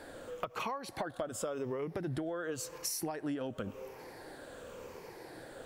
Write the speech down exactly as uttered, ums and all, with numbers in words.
A car is parked by the side of the road, but the door is slightly open.